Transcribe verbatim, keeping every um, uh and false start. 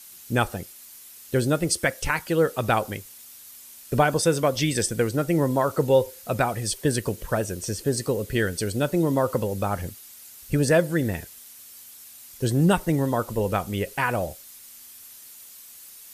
Nothing. There's nothing spectacular about me. The Bible says about Jesus that there was nothing remarkable about his physical presence, his physical appearance. There was nothing remarkable about him. He was every man. There's nothing remarkable about me at all.